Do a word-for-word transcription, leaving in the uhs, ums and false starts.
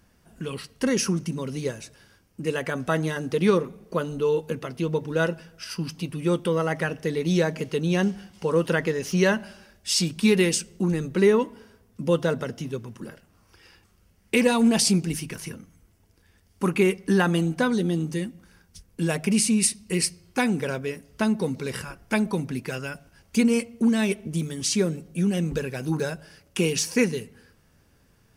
los tres últimos días de la campaña anterior, cuando el Partido Popular sustituyó toda la cartelería que tenían por otra que decía: si quieres un empleo, vota al Partido Popular. Era una simplificación, porque lamentablemente la crisis es tan grave, tan compleja, tan complicada, tiene una dimensión y una envergadura que excede